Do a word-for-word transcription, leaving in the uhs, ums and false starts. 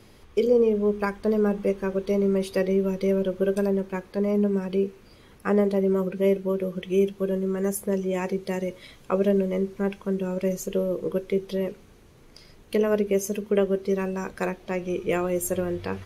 ಇಲ್ಲಿ ನೀವು ಪ್ರಾರ್ಥನೆ ಮಾಡಬೇಕಾಗುತ್ತೆ. ನಿಮ್ಮ ಇಷ್ಟ ದೈವ ದೇವರ ಗುರುಗಳನ್ನು ಪ್ರಾರ್ಥನೆಯನ್ನು ಮಾಡಿ ಆನಂತರ ನಿಮ್ಮ ಹುಡುಗ ಇರ್ಬೋದು ಹುಡುಗಿ ಇರ್ಬೋದು ನಿಮ್ಮ ಮನಸ್ಸಿನಲ್ಲಿ ಯಾರಿದ್ದಾರೆ ಅವರನ್ನು ನೆನಪು ಮಾಡಿಕೊಂಡು ಅವರ ಹೆಸರು ಗೊತ್ತಿದ್ದರೆ, ಕೆಲವರಿಗೆ ಹೆಸರು ಕೂಡ ಗೊತ್ತಿರಲ್ಲ ಕರೆಕ್ಟಾಗಿ ಯಾವ ಹೆಸರು ಅಂತ,